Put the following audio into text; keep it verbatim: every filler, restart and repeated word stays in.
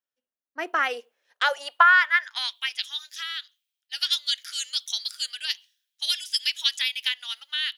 ไม่ไปเอาอีป้านั่นออกไปจากห้องข้างๆแล้วก็เอาเงินคืนเมื่อของเมื่อคืนมาด้วยเพราะว่ารู้สึกไม่พอใจในการนอนมาก